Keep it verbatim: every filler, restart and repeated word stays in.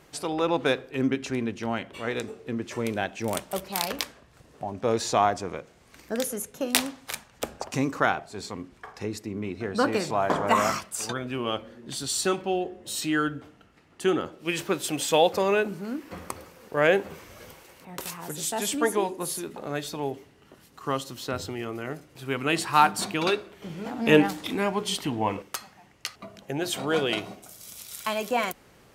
Just a little bit in between the joint, right in, in between that joint. Okay. On both sides of it. Well, this is king. King crabs. There's some tasty meat here. Look See it slides right that. We're gonna do a just a simple seared tuna. We just put some salt on it, mm-hmm. right? Erica has just, just sprinkle. Let's do a nice little crust of sesame on there. So we have a nice hot skillet, mm-hmm. and now we'll just do one. Okay. And this really. And again.